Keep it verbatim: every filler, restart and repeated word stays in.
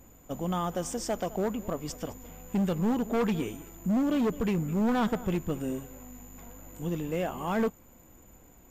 ரகுநாதஸ்ய சதகோடி பிரவிஸ்திரம். இந்த நூறு கோடியை நூறை எப்படி மூணாக பிரிப்பது? முதலிலே ஆளு